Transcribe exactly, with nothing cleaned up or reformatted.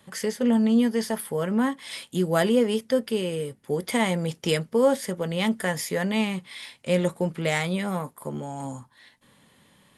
acceso a los niños de esa forma. Igual y he visto que, pucha, en mis tiempos se ponían canciones en los cumpleaños como